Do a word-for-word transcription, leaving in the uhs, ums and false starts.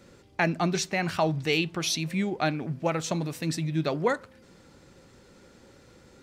and understand how they perceive you and what are some of the things that you do that work.